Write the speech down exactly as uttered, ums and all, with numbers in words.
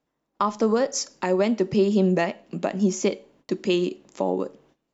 Afterwards I went to pay him back but he said to pay it forward